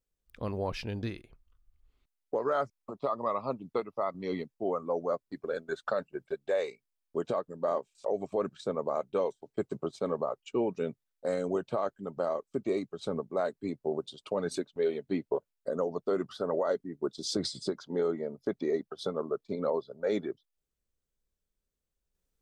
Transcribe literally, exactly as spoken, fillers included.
on Washington, D C Well, Ralph, we're talking about one hundred thirty-five million poor and low-wealth people in this country today. We're talking about over forty percent of our adults, fifty percent of our children, and we're talking about fifty-eight percent of black people, which is twenty-six million people, and over thirty percent of white people, which is sixty-six million, fifty-eight percent of Latinos and natives.